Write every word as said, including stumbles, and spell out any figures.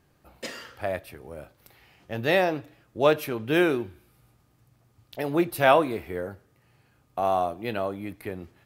patch it with. And then what you'll do, and we tell you here, uh, you know, you can